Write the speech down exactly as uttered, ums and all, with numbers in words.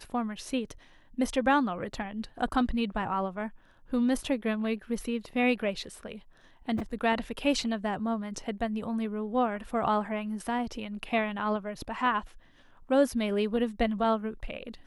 former seat, Mister Brownlow returned, accompanied by Oliver, whom Mister Grimwig received very graciously, and if the gratification of that moment had been the only reward for all her anxiety and care in Oliver's behalf, Rose Maylie would have been well repaid,